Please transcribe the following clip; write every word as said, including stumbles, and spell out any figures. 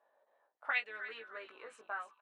cried the relieved Lady Isabel.